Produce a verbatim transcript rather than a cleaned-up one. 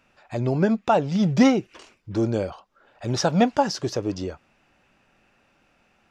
Elles n'ont même pas l'idée d'honneur. Elles ne savent même pas ce que ça veut dire.